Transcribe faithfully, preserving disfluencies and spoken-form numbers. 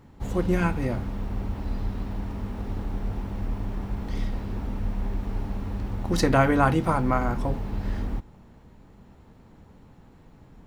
โคตรยากเลยอ่ะกูเสียดายเวลาที่ผ่านมาเขา